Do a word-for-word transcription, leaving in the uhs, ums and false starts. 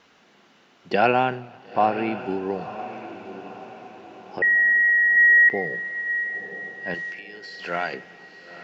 Jalan Pari Burong, Hot Pong, and Peirce Drive.